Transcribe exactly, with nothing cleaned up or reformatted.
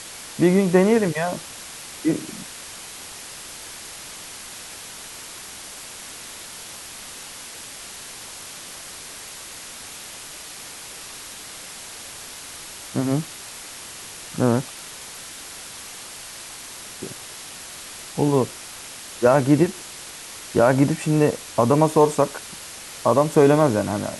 Bir gün deneyelim ya. Bir- Hı hı. Evet. Olur. Ya gidip ya gidip şimdi adama sorsak adam söylemez yani hani